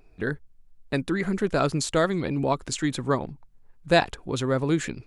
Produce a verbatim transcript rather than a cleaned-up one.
and three hundred thousand starving men walked the streets of Rome. That was a revolution.